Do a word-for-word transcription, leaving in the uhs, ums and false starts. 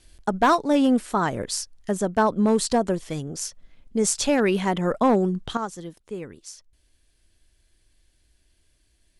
About laying fires, as about most other things, Miss Terry had her own positive theories.